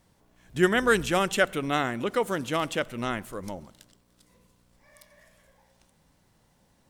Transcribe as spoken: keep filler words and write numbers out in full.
Do you remember in John chapter nine? Look over in John chapter nine for a moment.